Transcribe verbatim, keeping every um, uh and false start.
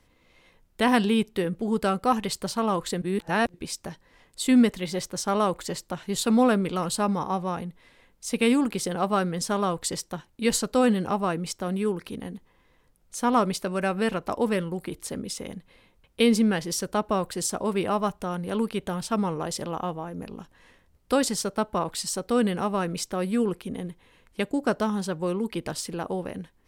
Tähän liittyen puhutaan kahdesta salauksen tyypistä, symmetrisestä salauksesta, jossa molemmilla on sama avain, sekä julkisen avaimen salauksesta, jossa toinen avaimista on julkinen. Salaamista voidaan verrata oven lukitsemiseen. Ensimmäisessä tapauksessa ovi avataan ja lukitaan samanlaisella avaimella. Toisessa tapauksessa toinen avaimista on julkinen ja kuka tahansa voi lukita sillä oven.